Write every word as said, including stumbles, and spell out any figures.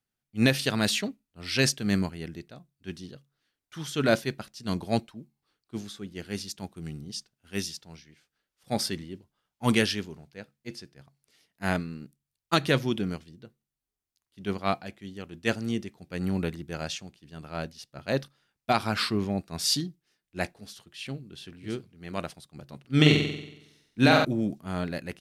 une affirmation, un geste mémoriel d'État, de dire tout cela fait partie d'un grand tout, que vous soyez résistant communiste, résistant juif, français libre, engagé volontaire, et cetera. Euh, un caveau demeure vide, qui devra accueillir le dernier des compagnons de la libération qui viendra à disparaître, parachevant ainsi la construction de ce lieu de mémoire de la France combattante. Mais là où euh, la, la